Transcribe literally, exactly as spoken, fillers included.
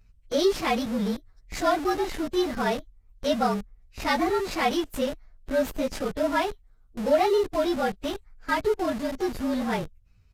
এই শাড়িগুলি সর্বদা সুতির হয় এবং সাধারণ শাড়ির চেয়ে প্রস্থে ছোট হয়, গোড়ালির পরিবর্তে হাঁটু পর্যন্ত ঝুল হয়।